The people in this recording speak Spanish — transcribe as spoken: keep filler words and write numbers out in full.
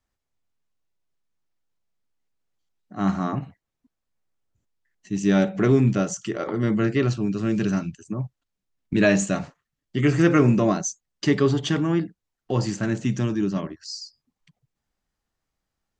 Ajá. Sí, sí, a ver, preguntas. Que, a ver, me parece que las preguntas son interesantes, ¿no? Mira esta. ¿Qué crees que te pregunto más? ¿Qué causó Chernobyl o si están extintos los dinosaurios?